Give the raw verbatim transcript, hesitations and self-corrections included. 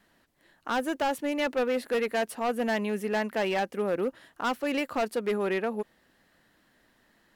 आज तास्मेनिया प्रवेश गरेका छ जना न्युजिल्यान्डका यात्रुहरू आफैले खर्च बेहोरेर हो